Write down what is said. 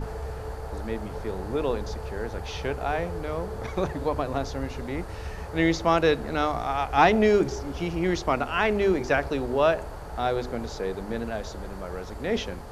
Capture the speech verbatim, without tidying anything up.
It made me feel a little insecure. It's like, should I know like what my last sermon should be? And he responded, you know, I, I knew, he, he responded, I knew exactly what I was going to say the minute I submitted my resignation.